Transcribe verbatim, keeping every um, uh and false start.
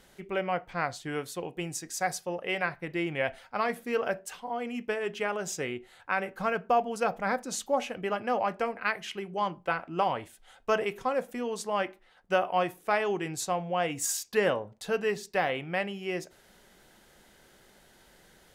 people in my past who have sort of been successful in academia, and I feel a tiny bit of jealousy, and it kind of bubbles up, and I have to squash it and be like, no, I don't actually want that life. But it kind of feels like that I failed in some way still, to this day, many years